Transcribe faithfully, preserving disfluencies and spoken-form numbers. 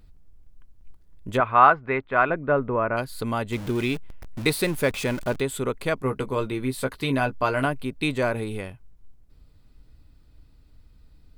ਜਹਾਜ਼ ਦੇ ਚਾਲਕ ਦਲ ਦੁਆਰਾ ਸਮਾਜਿਕ ਦੂਰੀ, ਡਿਸਇੰਫੈਕਸ਼ਨ ਅਤੇ ਸੁਰੱਖਿਆ ਪ੍ਰੋਟੋਕਾਲ ਦੀ ਵੀ ਸਖ਼ਤੀ ਨਾਲ ਪਾਲਣਾ ਕੀਤੀ ਜਾ ਰਹੀ ਹੈ।